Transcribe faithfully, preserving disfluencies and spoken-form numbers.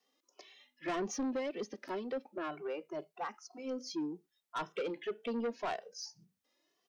Ransomware is the kind of malware that blackmails you after encrypting your files.